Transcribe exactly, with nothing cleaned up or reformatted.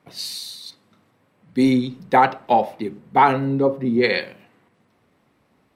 be that of the band of the year.